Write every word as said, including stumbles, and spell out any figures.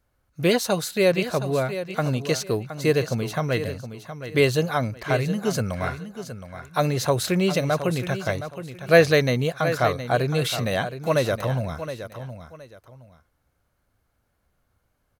बे सावस्रियारि खाबुआ आंनि केसखौ जे रोखोमै सामलायदों, बेजों आं थारैनो गोजोन नङा। आंनि सावस्रिनि जेंनाफोरनि थाखाय रायज्लायनायनि आंखाल आरो नेवसिनाया गनायजाथाव नङा।